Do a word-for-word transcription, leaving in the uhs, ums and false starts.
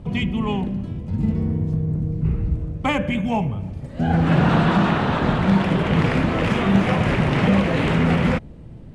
Título Peppy Woman.